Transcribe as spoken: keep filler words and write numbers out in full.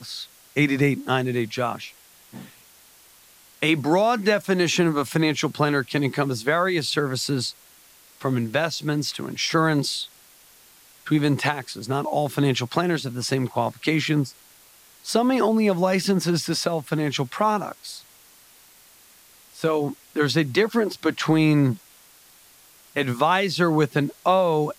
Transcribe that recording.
eight eight eight, nine eight eight, Josh. A broad definition of a financial planner can encompass various services from investments to insurance to even taxes. Not all financial planners have the same qualifications. Some may only have licenses to sell financial products. So there's a difference between advisor with an O